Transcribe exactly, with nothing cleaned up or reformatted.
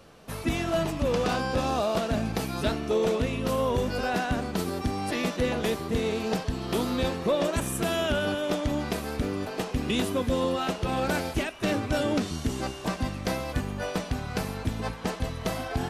Me largou agora, já tô em outra. Te deletei do meu coração. Me escovou agora, quer perdão.